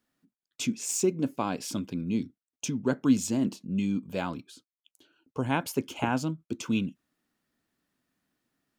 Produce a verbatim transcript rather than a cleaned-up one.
to signify something new, to represent new values. Perhaps the chasm between